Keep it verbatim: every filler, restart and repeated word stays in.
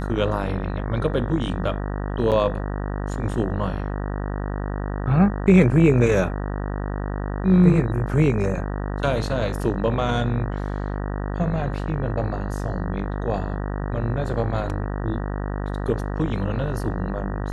คืออะไรอะไรเงี้ยมันก็เป็นผู้หญิงแบบตัวสูงๆหน่อยฮะพี่เห็นผู้หญิงเลยอ่ะอืมพี่เห็นผู้หญิงเลยอ่ะใช่ใช่สูงประมาณผ้าม่านพี่มันประมาณสองเมตรกว่ามันน่าจะประมาณเกือบผู้หญิงคนนั้นน่าจะสูงประมาณ